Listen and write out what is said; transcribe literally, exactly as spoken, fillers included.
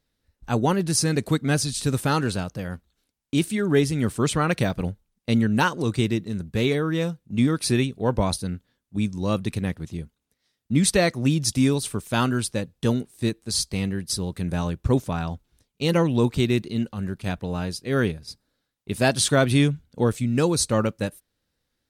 I wanted to send a quick message to the founders out there. If you're raising your first round of capital and you're not located in the Bay Area, New York City, or Boston, we'd love to connect with you. NewStack leads deals for founders that don't fit the standard Silicon Valley profile and are located in undercapitalized areas. If that describes you, or if you know a startup that